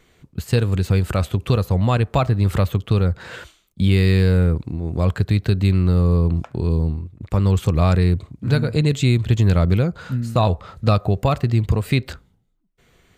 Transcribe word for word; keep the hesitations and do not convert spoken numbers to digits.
servere sau infrastructura sau mare parte din infrastructură e alcătuită din uh, uh, panouri solare, mm. dacă energie regenerabilă mm. sau dacă o parte din profit